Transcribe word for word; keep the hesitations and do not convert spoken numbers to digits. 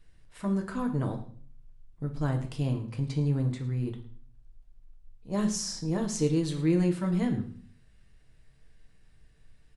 "From the cardinal," replied the king, continuing to read. "Yes, yes, it is really from him."